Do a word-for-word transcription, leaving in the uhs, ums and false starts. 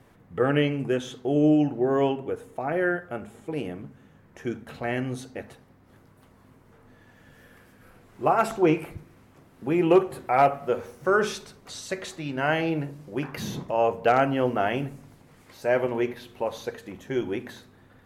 burning this old world with fire and flame to cleanse it. Last week, we looked at the first sixty-nine weeks of Daniel nine, seven weeks plus sixty-two weeks,